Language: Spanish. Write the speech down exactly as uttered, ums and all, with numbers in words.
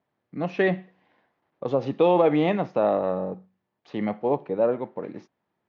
No sé. O sea, si todo va bien, hasta si me puedo quedar algo por el estilo.